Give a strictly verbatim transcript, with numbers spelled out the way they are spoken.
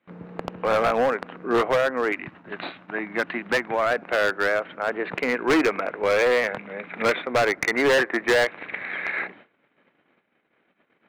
Well, I want it where I can read it. It's they got these big wide paragraphs, and I just can't read them that way. And unless somebody, can you edit it, Jack?